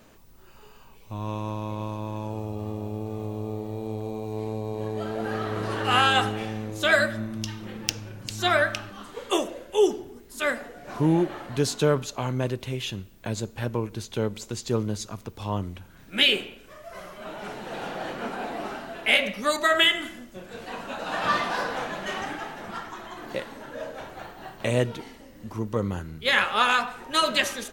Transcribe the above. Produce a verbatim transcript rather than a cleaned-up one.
Uh, sir. Sir. Oh, oh, sir. Who disturbs our meditation as a pebble disturbs the stillness of the pond? Me. Ed Gruberman? E- Ed Gruberman. Yeah, uh, no disrespect.